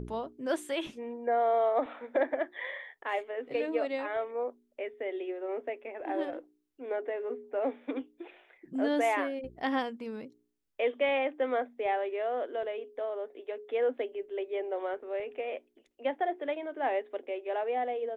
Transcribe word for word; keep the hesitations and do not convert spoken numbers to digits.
po, no sé. No. Ay, pero es que yo juro. amo ese libro, no sé qué raro. No te gustó. O no sea, sé. Ajá, dime. Es que es demasiado. Yo lo leí todos y yo quiero seguir leyendo más, porque ya hasta lo estoy leyendo otra vez porque yo lo había leído